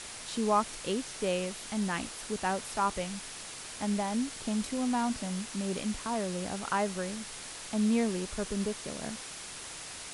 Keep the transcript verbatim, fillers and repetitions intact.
She walked eight days and nights without stopping, and then came to a mountain made entirely of ivory and nearly perpendicular.